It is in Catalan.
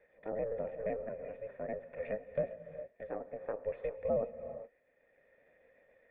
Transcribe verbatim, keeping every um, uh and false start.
projectes, membres dels diferents projectes és el que fa possible